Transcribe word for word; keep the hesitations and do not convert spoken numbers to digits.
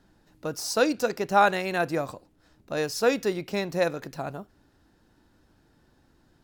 But Saita Ketana Ein Ad Yachal. By a Saita you can't have a Ketana.